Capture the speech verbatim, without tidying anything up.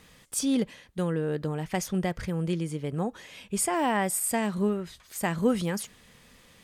dans, le, dans la façon d'appréhender les événements. Et ça, ça, re, ça revient